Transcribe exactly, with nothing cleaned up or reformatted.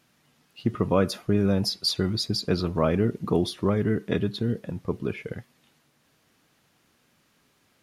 He provides freelance services as a writer, ghostwriter, editor, and publisher.